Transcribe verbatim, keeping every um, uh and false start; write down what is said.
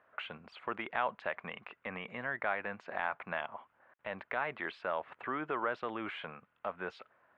for the out technique in the Inner Guidance app now and guide yourself through the resolution of this